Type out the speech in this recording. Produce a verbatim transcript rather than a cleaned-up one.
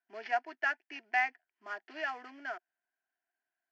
म्हज्या पुताक ती बॅग मातूय आवडूंक ना.